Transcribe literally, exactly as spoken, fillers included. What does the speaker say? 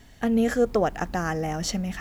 อันนี้คือตรวจอาการแล้วใช่ไหมคะ